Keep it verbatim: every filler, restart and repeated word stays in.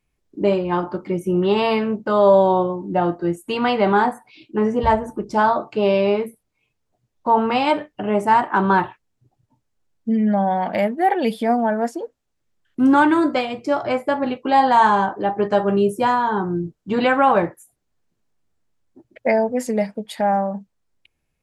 de autocrecimiento, de autoestima y demás. No sé si la has escuchado, que es comer, rezar, amar. No, ¿es de religión o algo así? No, no, de hecho, esta película la, la protagoniza mm, Julia Roberts. Creo que sí la he escuchado.